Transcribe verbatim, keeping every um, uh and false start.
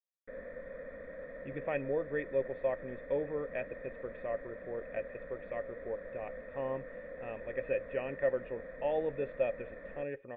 You can find more great local soccer news over at the Pittsburgh Soccer Report at pittsburgh soccer report dot com. Um, like I said, John covered sort of all of this stuff. There's a ton of different